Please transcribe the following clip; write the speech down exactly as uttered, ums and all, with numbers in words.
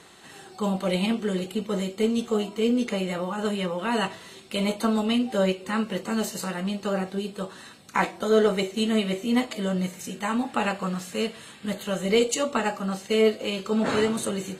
como por ejemplo el equipo de técnicos y técnicas y de abogados y abogadas que en estos momentos están prestando asesoramiento gratuito a todos los vecinos y vecinas que los necesitamos para conocer nuestros derechos, para conocer eh, cómo podemos solicitar